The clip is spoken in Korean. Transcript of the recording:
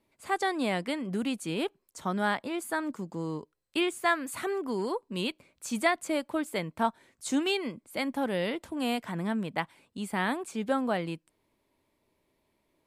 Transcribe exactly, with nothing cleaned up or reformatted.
사전 예약은 누리집, 전화 일삼구구 일삼삼구 및 지자체 콜센터, 주민센터를 통해 가능합니다. 이상 질병관리